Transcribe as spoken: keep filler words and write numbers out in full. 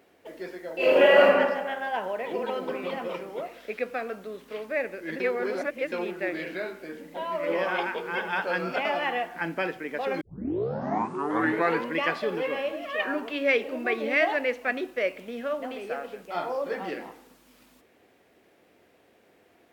Ik heb wel het doelsproverbe. Io non sapevo l'italiano. Han pas l'explicació. Han pas l'explicació de tot. Luki hei kun bei hezen es panipek ni ho ni sa. Ah, très bien.